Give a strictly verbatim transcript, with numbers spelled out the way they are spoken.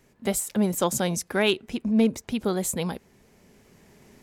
this, I mean, this all sounds great. Pe- maybe people listening might